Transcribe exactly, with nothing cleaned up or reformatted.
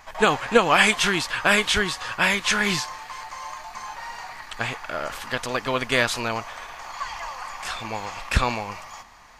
No, no, I hate trees. I hate trees. I hate trees. I uh, forgot to let go of the gas on that one. Come on, come on.